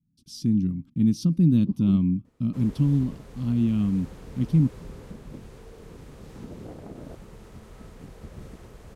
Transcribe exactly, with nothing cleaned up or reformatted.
syndrome, and it's something that um, uh, until I um, I came